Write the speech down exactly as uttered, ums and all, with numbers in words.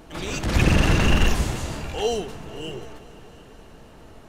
Me? Oh, oh.